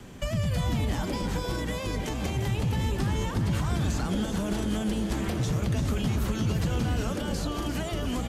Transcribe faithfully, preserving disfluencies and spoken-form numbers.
सामना घर ननी झरका खोली फुल गजला लगा सुरे